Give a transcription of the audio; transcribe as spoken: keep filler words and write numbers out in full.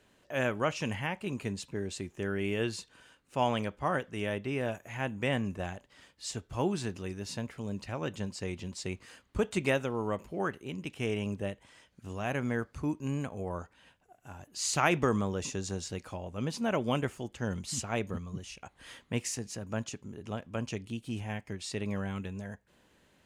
A Russian hacking conspiracy theory is falling apart. The idea had been that supposedly the Central Intelligence Agency put together a report indicating that Vladimir Putin, or uh, cyber militias as they call them, isn't that a wonderful term, cyber militia? Makes it a bunch of a bunch of geeky hackers sitting around in their